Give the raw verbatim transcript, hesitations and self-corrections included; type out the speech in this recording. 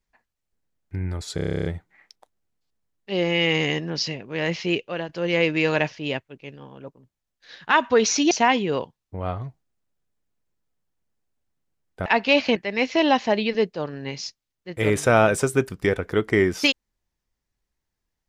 No sé. Eh, no sé, voy a decir oratoria y biografía porque no lo conozco. Ah, poesía y ensayo. Wow. ¿A qué pertenece el Lazarillo de Tornes? De Tormes. Esa, esa es de tu tierra, creo que Sí, es.